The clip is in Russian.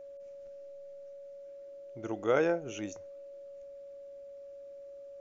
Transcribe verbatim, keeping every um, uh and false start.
другая жизнь